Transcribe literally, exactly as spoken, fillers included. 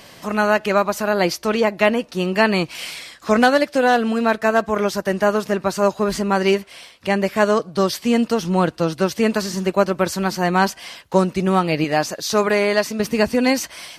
Jornada que va a pasar a la historia, gane quien gane. Jornada electoral muy marcada por los atentados del pasado jueves en Madrid, que han dejado doscientos muertos. doscientas sesenta y cuatro personas, además, continúan heridas. Sobre las investigaciones